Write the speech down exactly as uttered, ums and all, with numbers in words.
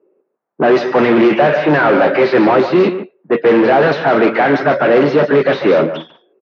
La disponibilitat final d'aquest emoji dependrà dels fabricants d'aparells i aplicacions.